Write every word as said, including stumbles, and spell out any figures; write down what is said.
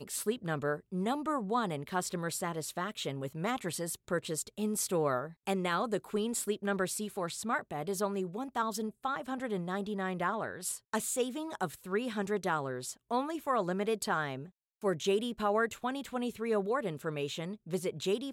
Sleep Number, number one in customer satisfaction with mattresses purchased in-store. And now the Queen Sleep Number C four Smart Bed is only one thousand five hundred ninety-nine dollars. A saving of three hundred dollars, only for a limited time. For J D Power twenty twenty-three award information, visit j d